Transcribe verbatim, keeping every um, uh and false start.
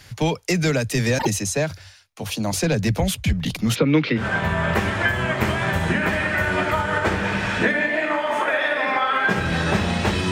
impôts et de la T V A nécessaires pour financer la dépense publique. Nous sommes donc les...